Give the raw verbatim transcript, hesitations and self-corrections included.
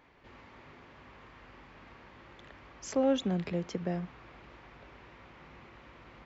сложно для тебя